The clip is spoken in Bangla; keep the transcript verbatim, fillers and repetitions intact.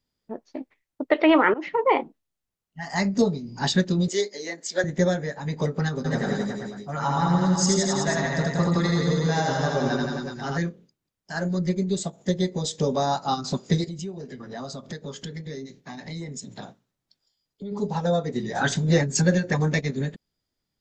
হচ্ছে প্রত্যেকটা কি মানুষ হবে? হ্যাঁ, একদমই। আসলে তুমি যে এই অ্যান্সারটা দিতে পারবে আমি কল্পনা করতে পারি না। কারণ আমার মনে হচ্ছে যে আমরা এতক্ষণ ধরে যেগুলা ধারণা করলাম তাদের তার মধ্যে কিন্তু সব থেকে কষ্ট বা সব থেকে ইজিও বলতে পারি, আবার সব থেকে কষ্ট কিন্তু এই আহ, এই অ্যান্সারটা তুমি খুব ভালোভাবে দিলে, আর সঙ্গে অ্যান্সারটা তেমনটা কিন্তু না।